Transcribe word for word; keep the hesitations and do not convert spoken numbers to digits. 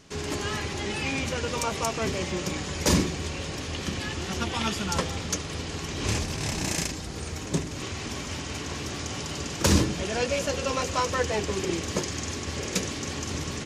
This is the Tomas Popper S U V. Nasa pangalsa na. General base sa Tomas Popper ten two three.